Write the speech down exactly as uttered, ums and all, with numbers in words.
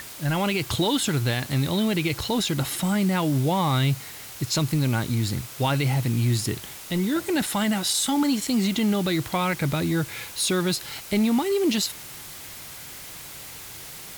And I want to get closer to that, and the only way to get closer to find out why it's something they're not using, why they haven't used it. And you're going to find out so many things you didn't know about your product, about your service, and you might even just